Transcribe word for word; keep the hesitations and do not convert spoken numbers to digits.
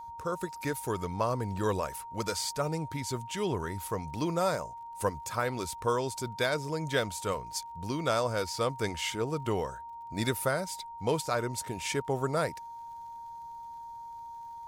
Perfect gift for the mom in your life with a stunning piece of jewelry from Blue Nile. From timeless pearls to dazzling gemstones, Blue Nile has something she'll adore. Need it fast? Most items can ship overnight.